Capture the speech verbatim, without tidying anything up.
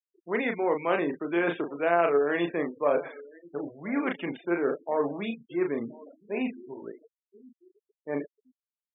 we need more money for this or for that or anything, but we would consider, are we giving faithfully? And